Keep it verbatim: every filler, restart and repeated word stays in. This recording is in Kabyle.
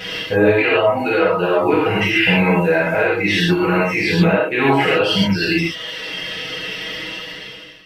Iḍ mugreɣ-d aɣwib n tikti n udaɛma di Zeddugra n Tizmar i Ufares n Tezlit.